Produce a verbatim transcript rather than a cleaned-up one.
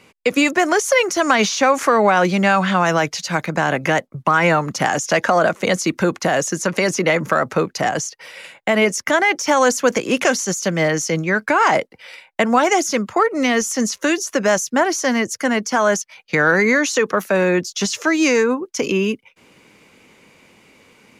If you've been listening to my show for a while, you know how I like to talk about a gut biome test. I call it a fancy poop test. It's a fancy name for a poop test. And it's going to tell us what the ecosystem is in your gut. And why that's important is since food's the best medicine, it's going to tell us, here are your superfoods just for you to eat.